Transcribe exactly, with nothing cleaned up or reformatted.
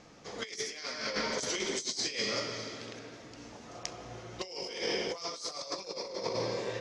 Questi hanno costruito un sistema dove quando stava loro